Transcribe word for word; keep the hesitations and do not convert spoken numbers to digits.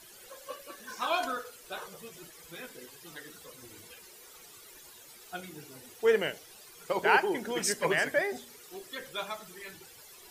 However, that concludes the fan phase. It seems like it's still moving. I mean, there's no... Wait a minute. Oh, that concludes your command phase? Well, yeah, because that happens at the end.